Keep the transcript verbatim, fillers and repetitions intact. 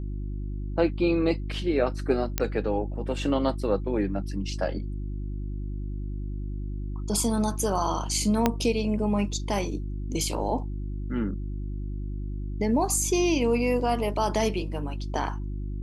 最近めっきり暑くなったけど、今年の夏はどういう夏にしたい？今年の夏はシュノーケリングも行きたいでしょ？うん。でもし余裕があればダイビングも行きたい。